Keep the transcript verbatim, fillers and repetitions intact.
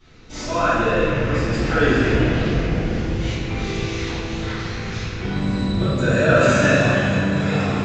Oh yeah, this is crazy. What the hell?